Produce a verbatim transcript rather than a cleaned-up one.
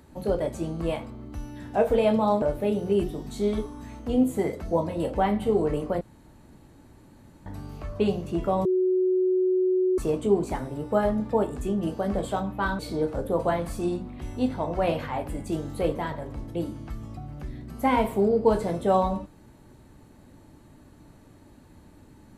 工作的经验。儿福联盟的非营利组织，因此我们也关注离婚，并提供协助想离婚或已经离婚的双方持合作关系，一同为孩子尽最大的努力。在服务过程中，